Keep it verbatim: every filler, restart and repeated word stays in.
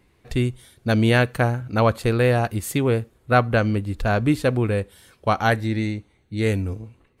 na miaka na wachelea, isiwe labda mmejitaabisha bure kwa ajili yenu.